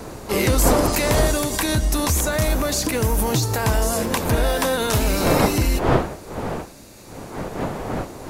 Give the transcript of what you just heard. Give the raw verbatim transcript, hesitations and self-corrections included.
Eu só quero que tu saibas que eu vou estar.